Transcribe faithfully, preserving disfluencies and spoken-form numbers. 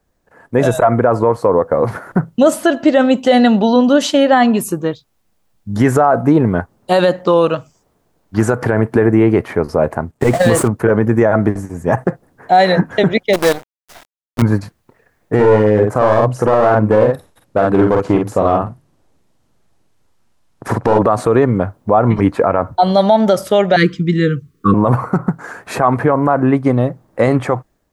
Neyse sen biraz zor sor bakalım. Mısır piramitlerinin bulunduğu şehir hangisidir? Giza değil mi? Evet, doğru. Giza piramitleri diye geçiyor zaten. Tek Evet, Mısır piramidi diyen biziz yani. aynen. Tebrik ederim. Ee, tamam sıra bende. Ben de bir bakayım sana. Futboldan sorayım mı? Var mı hiç aran? Anlamam da sor, belki bilirim. Anlam. Şampiyonlar Ligi'ni en çok